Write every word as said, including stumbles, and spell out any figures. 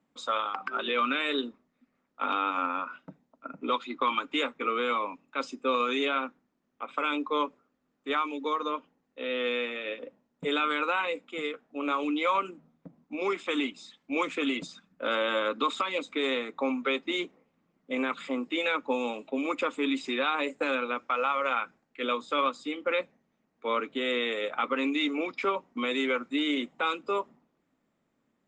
A, a Leonel, a, a, lógico, a Matías, que lo veo casi todo día, a Franco, te amo, gordo. Eh, y la verdad es que una unión muy feliz, muy feliz. Eh, dos años que competí en Argentina con, con mucha felicidad, esta era la palabra que la usaba siempre, porque aprendí mucho, me divertí tanto,